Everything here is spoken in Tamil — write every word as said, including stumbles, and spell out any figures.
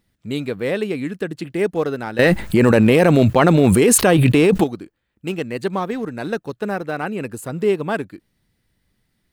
நீங்க வேலைய இழுத்தடிச்சுக்கிட்டே போறதுனால என்னோட நேரமும் பணமும் வேஸ்ட் ஆயிக்கிட்டே போகுது. நீங்க நெஜமாவே ஒரு நல்ல கொத்தனார் தானான்னு எனக்கு சந்தேகமா இருக்கு.